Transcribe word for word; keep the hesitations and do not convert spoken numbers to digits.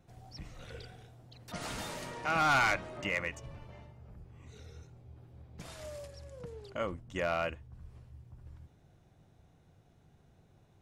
Ah, damn it. Oh, God.